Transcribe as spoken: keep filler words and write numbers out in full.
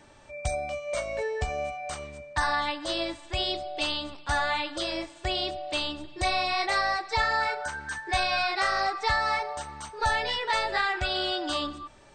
Are you sleeping? Are you sleeping? Little John, Little John, morning bells are ringing.